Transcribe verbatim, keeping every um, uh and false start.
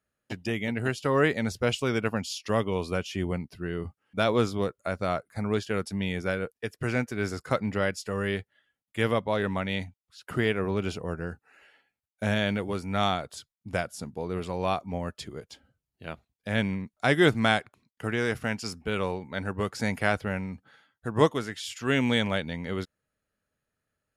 to dig into her story, and especially the different struggles that she went through. That was what I thought kind of really stood out to me, is that it's presented as this cut and dried story. Give up all your money, create a religious order. And it was not that simple. There was a lot more to it. Yeah. And I agree with Matt. Cordelia Frances Biddle and her book, Saint Catherine, her book was extremely enlightening. It was